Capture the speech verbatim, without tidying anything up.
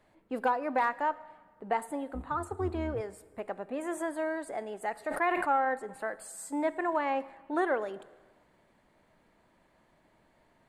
You've got your backup. The best thing you can possibly do is pick up a piece of scissors and these extra credit cards and start snipping away, literally.